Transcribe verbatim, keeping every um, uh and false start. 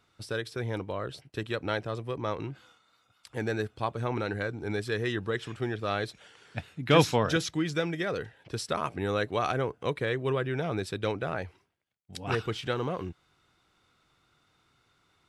aesthetics to the handlebars, take you up nine thousand foot mountain, and then they plop a helmet on your head, and they say, hey, your brakes are between your thighs. Go just, for it. Just squeeze them together to stop. And you're like, well, I don't, okay, what do I do now? And they said, don't die. Wow. And they push you down a mountain.